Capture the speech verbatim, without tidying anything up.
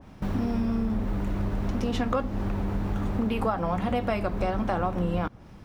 อืมจริงๆฉันก็ดีกว่าเนาะถ้าได้ไปกับแกตั้งแต่รอบนี้อ่ะ